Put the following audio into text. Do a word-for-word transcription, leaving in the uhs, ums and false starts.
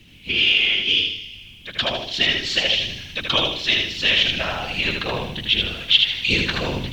Hear ye, the court's in session, the court's in session. Now here go the judge, here go the